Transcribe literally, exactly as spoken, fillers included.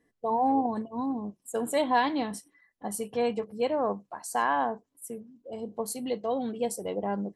No, no, son seis años, así que yo quiero pasar, si es posible, todo un día celebrando.